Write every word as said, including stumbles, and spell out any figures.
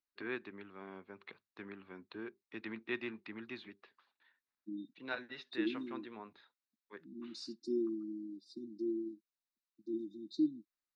deux et deux mille vingt vingt-quatre, deux mille vingt-deux et deux mille et deux mille dix-huit. Mmh. Finaliste et champion du monde. Oui. C'était celle de, de l'Argentine.